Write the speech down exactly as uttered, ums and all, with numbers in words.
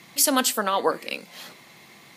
so much for not working.